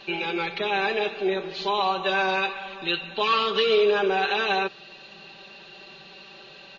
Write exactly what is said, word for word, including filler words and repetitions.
جهنم كانت مرصادا للطاغين مآبا.